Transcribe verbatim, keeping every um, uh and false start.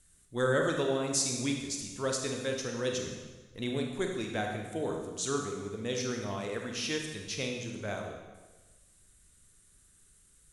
Wherever the line seemed weakest, he thrust in a veteran regiment, and he went quickly back and forth, observing with a measuring eye every shift and change of the battle.